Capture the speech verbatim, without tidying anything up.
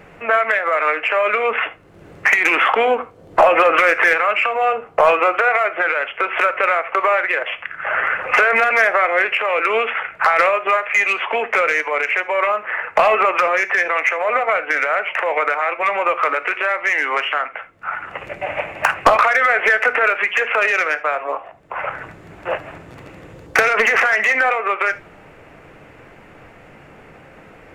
در محورهای چالوس، پیروزکوه، آزادراه تهران شمال، آزادراه غزنی رشت به صورت رفت و برگشت. ضمن محورهای چالوس، هراز و پیروزکوه دارای بارش باران، آزادراه‌های تهران شمال و غزنی رشت فاقد هر گونه مداخلت جوی می باشند. آخرین وضعیت ترافیکی سایر محورها. ترافیک سنگین در آزادراه